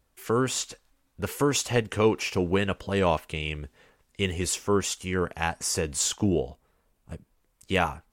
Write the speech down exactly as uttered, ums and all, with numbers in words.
first the first head coach to win a playoff game in his first year at said school. I, yeah,